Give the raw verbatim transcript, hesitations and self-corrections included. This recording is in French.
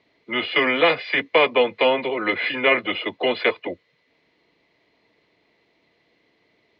ne se lassez pas d'entendre le final de ce concerto.